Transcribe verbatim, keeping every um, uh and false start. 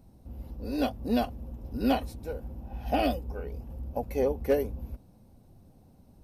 Nut, nut, nutster, hungry. Okay, okay.